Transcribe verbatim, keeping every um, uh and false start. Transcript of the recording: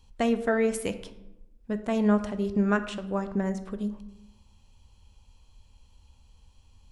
They very sick, but they not had eaten much of white man's pudding.